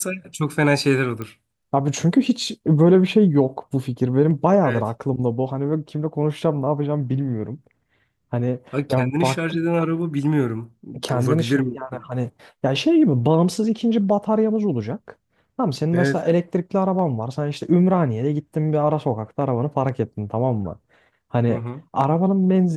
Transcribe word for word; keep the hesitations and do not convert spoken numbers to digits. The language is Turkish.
çok fena şeyler olur. Abi çünkü hiç böyle bir şey yok bu fikir. Benim bayağıdır Evet. aklımda bu. Hani ben kimle konuşacağım, ne yapacağım bilmiyorum. Hani Abi ya kendini şarj baktım eden araba bilmiyorum. kendini Olabilir şey mi? yani hani ya şey gibi bağımsız ikinci bataryamız olacak. Tamam, senin mesela Evet. elektrikli araban var. Sen işte Ümraniye'de gittin, bir ara sokakta arabanı park ettin, tamam mı? Hı Hani hı. arabanın menzili